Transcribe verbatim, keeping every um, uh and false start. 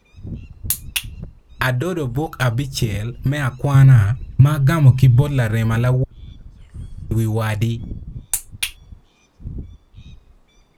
Adodo bok abichel me akwana ma gamo kibod la rema la wi wadi.